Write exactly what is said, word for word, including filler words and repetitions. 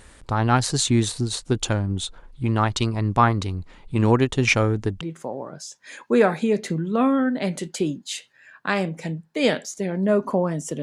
Dionysius uses the terms uniting and binding in order to show the need for us. We are here to learn and to teach. I am convinced there are no coincidences.